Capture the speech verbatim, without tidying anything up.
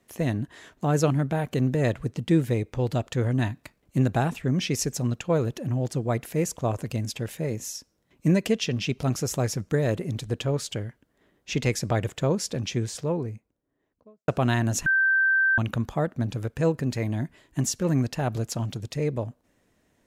thin, lies on her back in bed with the duvet pulled up to her neck. In the bathroom, she sits on the toilet and holds a white face cloth against her face. In the kitchen, she plunks a slice of bread into the toaster. She takes a bite of toast and chews slowly. Close up on Anna's hand, one compartment of a pill container and spilling the tablets onto the table.